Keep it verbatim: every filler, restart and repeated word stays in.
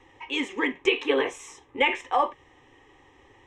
is ridiculous. Next up